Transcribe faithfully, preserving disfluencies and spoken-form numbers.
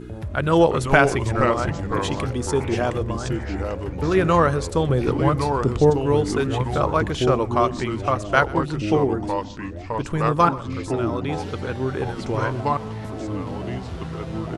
I know what was passing in her life, if she can be said to have a mind. Eleonora has told me that once the poor girl said she felt like a shuttlecock being tossed backwards and forwards between the violent personalities of Edward and his wife.